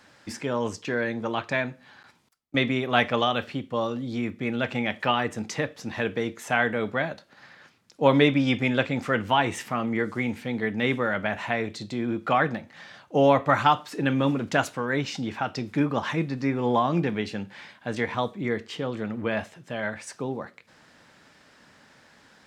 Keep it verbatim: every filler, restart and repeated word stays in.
skills during the lockdown. Maybe like a lot of people, you've been looking at guides and tips on how to bake sourdough bread. Or maybe you've been looking for advice from your green-fingered neighbor about how to do gardening. Or perhaps in a moment of desperation, you've had to Google how to do long division as you help your children with their schoolwork.